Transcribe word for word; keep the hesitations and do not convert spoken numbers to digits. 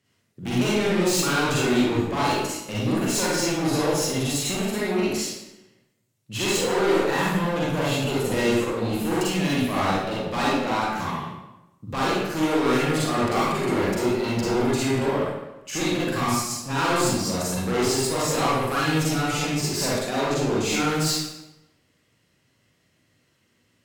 Begin your new smile journey with Byte, and you can start seeing results in just two to three weeks. Just order your at-home impression kit today for only fourteen ninety-five at byte dot com. Byte clear aligners are doctor-directed and delivered to your door. Treatment costs thousands less than braces, plus they offer financing options, accept eligible insurance,